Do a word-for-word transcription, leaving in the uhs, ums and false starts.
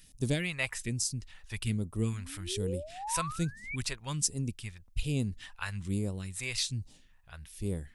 The very next instant there came a groan from Shirley, something which at once indicated pain and realization and fear.